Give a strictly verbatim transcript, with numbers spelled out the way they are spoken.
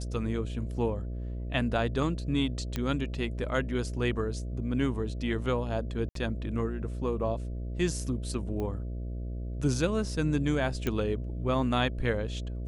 on the ocean floor, and I don't need to undertake the arduous labors, the maneuvers d'Urville had to attempt in order to float off his sloops of war. The Zealous and the New Astrolabe well nigh perished,